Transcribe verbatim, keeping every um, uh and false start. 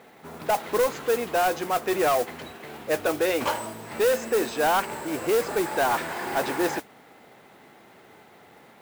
da prosperidade material. É também festejar e respeitar a diversidade.